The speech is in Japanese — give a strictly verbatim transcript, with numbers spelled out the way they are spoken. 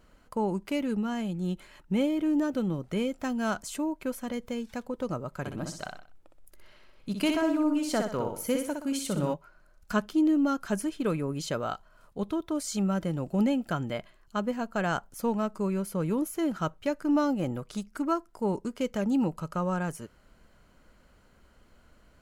を受ける前にメールなどのデータが消去されていたことが分かりました。池田容疑者と政策秘書の柿沼和弘容疑者はおととしまでのごねんかんで安倍派から総額およそよんせんはっぴゃくまんえんのキックバックを受けたにもかかわらず、